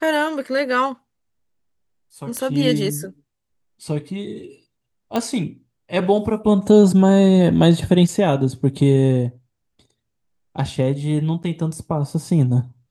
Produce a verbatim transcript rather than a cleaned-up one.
Caramba, que legal. Só Não sabia que, disso. só que, assim, é bom para plantas mais, mais diferenciadas, porque a shed não tem tanto espaço assim, né?